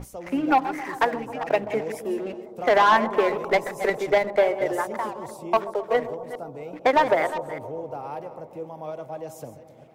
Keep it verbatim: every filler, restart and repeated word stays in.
Fino a Luigi Franceschini c'era anche l'ex presidente della Camera, Otto Bertuzzi e la Verdi.